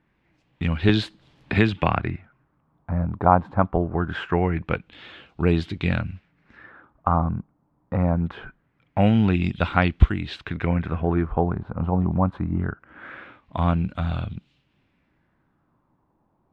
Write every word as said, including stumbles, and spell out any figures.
you know, his his body and God's temple were destroyed but raised again. Um, and only the high priest could go into the Holy of Holies. It was only once a year on um,